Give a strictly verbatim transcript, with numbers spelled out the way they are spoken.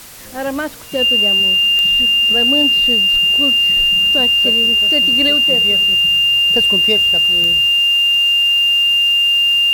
A rămas cu totul de mult. Și flământ și discut cu toate, toate greutăți. Să-ți confieși că